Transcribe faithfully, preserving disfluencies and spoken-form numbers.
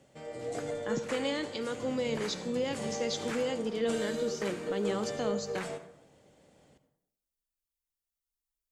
Azkenean, emakumeen eskubideak giza eskubideak direla onartu zen, baina ozta-ozta.